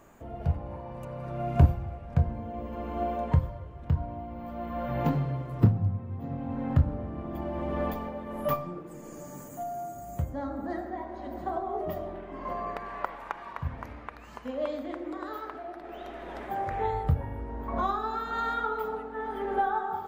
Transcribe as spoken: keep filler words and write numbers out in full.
Is it my